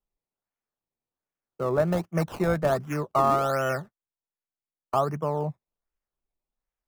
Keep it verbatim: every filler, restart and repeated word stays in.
So let me make sure that you are audible.